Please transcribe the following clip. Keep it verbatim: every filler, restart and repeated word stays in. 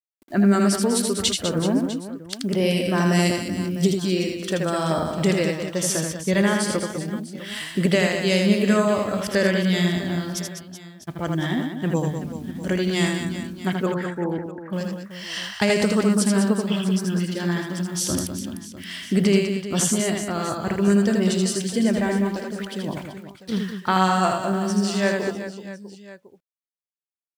A my máme spoustu případů, kdy máme děti třeba devět, deset, jedenáct roků, kde je někdo v té rodině napadne, nebo v rodině na kroužku, a je to hodnoceno jako pohlavní zneužití a ne jako násilí. Kdy vlastně uh, argumentem je, že se dítě nebránilo, tak to chtělo. A myslím, že jako